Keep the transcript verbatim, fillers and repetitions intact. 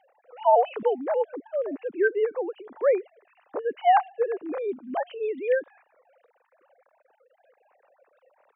Oh, evil relative elements of your vehicle looking great is a task that is made much easier